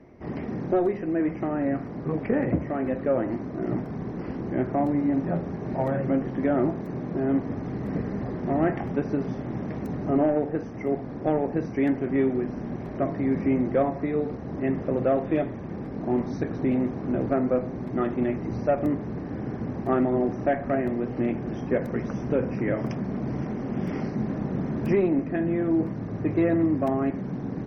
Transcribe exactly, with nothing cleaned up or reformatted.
Well, we should maybe try. Uh, okay. Try and get going. Um, yeah, are we um, yeah. all right. ready to go? Um, all right. This is an oral history, oral history interview with Doctor Eugene Garfield in Philadelphia on the sixteenth of November nineteen eighty-seven. I'm Arnold Thackeray, and with me is Jeffrey Sturcio. Gene, can you begin by